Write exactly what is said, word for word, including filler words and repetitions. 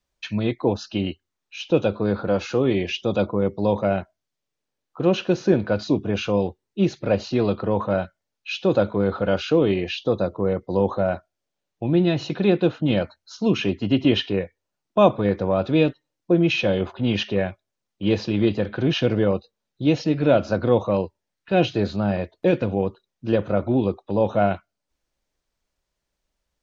Чмаяковский. Что такое хорошо и что такое плохо? Крошка сын к отцу пришел, и спросила кроха, что такое хорошо и что такое плохо? У меня секретов нет, слушайте, детишки. Папа этого ответ помещаю в книжке. Если ветер крыши рвет, если град загрохал, каждый знает, это вот для прогулок плохо.